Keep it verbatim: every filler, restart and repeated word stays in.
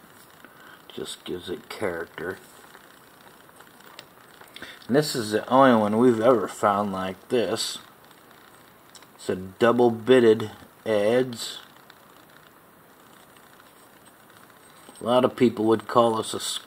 Just gives it character. And this is the only one we've ever found like this. It's a double bitted adze. A lot of people would call this